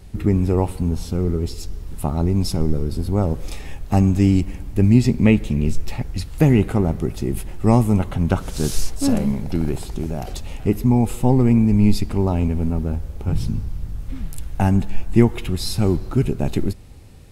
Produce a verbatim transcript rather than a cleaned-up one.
Woodwinds are often the soloists' violin solos as well, and the the music making is te is very collaborative, rather than a conductor saying do this, do that. It's more following the musical line of another person, and the orchestra was so good at that. It was